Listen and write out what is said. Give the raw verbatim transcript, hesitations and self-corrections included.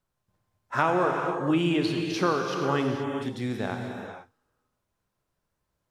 How are we as a church going to do that?